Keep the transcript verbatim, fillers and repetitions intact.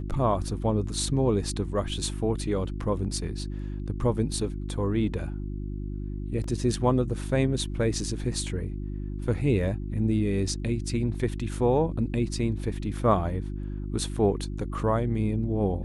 part of one of the smallest of Russia's forty-odd provinces, the province of Taurida. Yet it is one of the famous places of history, for here, in the years eighteen fifty-four and eighteen fifty-five, was fought the Crimean War.